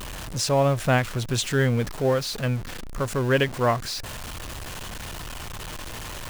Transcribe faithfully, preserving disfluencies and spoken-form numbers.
The soil, in fact, was bestrewn with coarse and porphyritic rocks.